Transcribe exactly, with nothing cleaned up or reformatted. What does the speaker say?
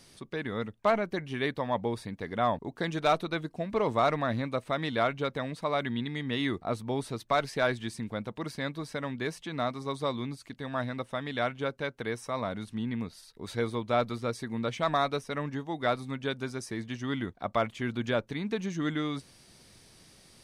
superior. Para ter direito a uma bolsa integral, o candidato deve comprovar uma renda familiar de até um salário mínimo e meio. As bolsas parciais de cinquenta por cento serão destinadas aos alunos que têm uma renda familiar de até três salários mínimos. Os resultados da segunda chamada serão divulgados no dia dezesseis de julho. A partir do dia trinta de julho,